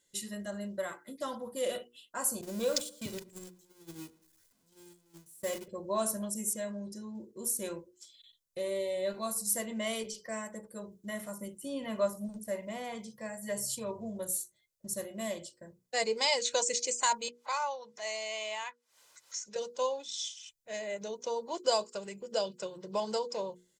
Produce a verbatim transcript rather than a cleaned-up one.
Deixa eu tentar lembrar. Então, porque, assim, no meu estilo de, de- de série que eu gosto, eu não sei se é muito o seu. É, eu gosto de série médica, até porque eu, né, faço medicina, eu gosto muito de série médica. Você já assistiu algumas com série médica? Série médica, eu assisti, sabe qual? É a Doutor, é, Doutor Good Doctor, The Good Doctor, do Bom Doutor.